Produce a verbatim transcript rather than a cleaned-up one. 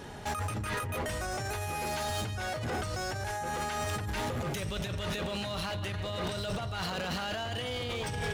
देव देव देव महादेव बोल बाबा हर हर रे।